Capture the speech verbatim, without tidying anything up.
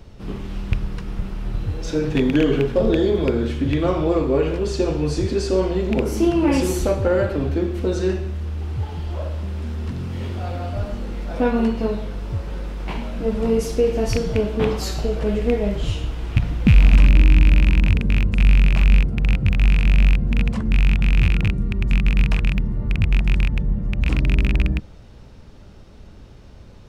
Você entendeu? Eu já falei, mano. Eu te pedi namoro, eu gosto de você, eu não consigo ser seu amigo, mano. Sim, mas... Você não tá perto, não tem o que fazer. Tá bom, então. Eu vou respeitar seu tempo, me desculpa, de verdade.